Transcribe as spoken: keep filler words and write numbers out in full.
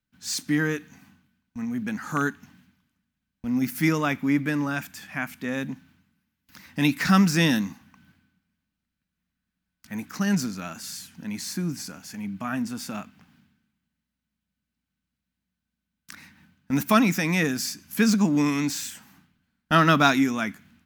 Spirit, when we've been hurt, when we feel like we've been left half dead. And he comes in and he cleanses us and he soothes us and he binds us up. And the funny thing is, physical wounds, I don't know about you, like